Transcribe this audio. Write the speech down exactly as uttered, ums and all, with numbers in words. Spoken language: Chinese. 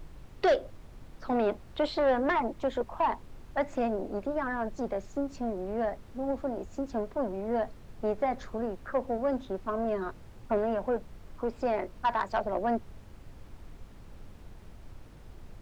对，聪明，就是慢就是快，而且你一定要让自己的心情愉悦。如果说你心情不愉悦，你在处理客户问题方面啊，可能也会出现大大小小的问题。